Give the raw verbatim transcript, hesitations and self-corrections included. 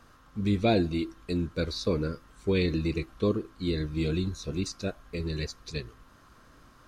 Vivaldi en persona fue el director y el violín solista en el estreno.